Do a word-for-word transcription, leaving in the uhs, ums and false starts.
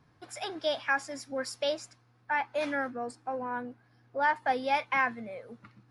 Gates and gatehouses were spaced at intervals along Lafayette Avenue.